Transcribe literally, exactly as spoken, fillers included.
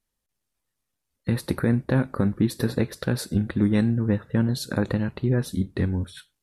Este cuenta con pistas extras incluyendo versiones alternativas y demos.